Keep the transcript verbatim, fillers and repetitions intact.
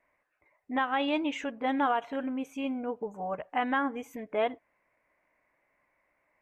Neɣ ayen icudden ɣer tulmisin n ugbur, ama d isental.